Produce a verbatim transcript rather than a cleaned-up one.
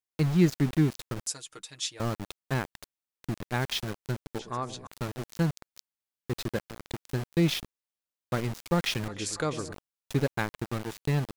and he is reduced from such potentiality to act through the action of sensible objects on his senses into the act of sensation, by instruction or discovery to the act of understanding.